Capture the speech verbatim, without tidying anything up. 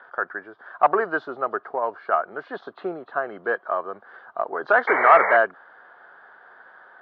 cartridges. I believe this is number twelve shot, and there's just a teeny tiny bit of them. Uh, where it's actually not a bad